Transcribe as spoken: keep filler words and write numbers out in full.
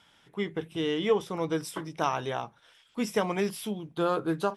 Qui perché io sono del sud Italia, qui stiamo nel sud del Giappone.